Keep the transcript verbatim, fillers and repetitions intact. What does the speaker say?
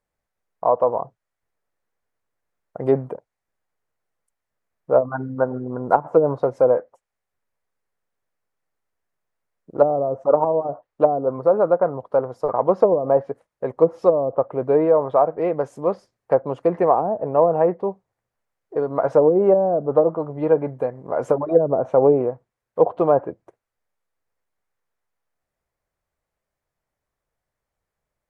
اه طبعا. جدا. ده من من من احسن المسلسلات. لا لا الصراحة هو لا لا، المسلسل ده كان مختلف الصراحة. بص هو ماشي، القصة تقليدية ومش عارف ايه، بس بص كانت مشكلتي معاه ان هو نهايته مأساوية بدرجة كبيرة جدا، مأساوية مأساوية. أخته ماتت.